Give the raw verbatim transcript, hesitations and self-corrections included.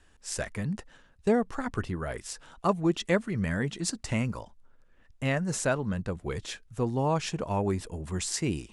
Second, there are property rights, of which every marriage is a tangle, and the settlement of which the law should always oversee.